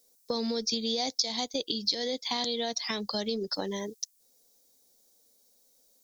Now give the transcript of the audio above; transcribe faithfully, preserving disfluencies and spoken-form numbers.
با مدیریت جهت ایجاد تغییرات همکاری می‌کنند.